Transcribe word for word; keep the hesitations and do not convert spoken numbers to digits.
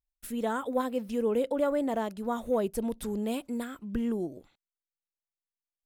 Mũbira wa gĩthiũrũrĩ ũrĩa wĩna rangi wa white, mũtune na blue.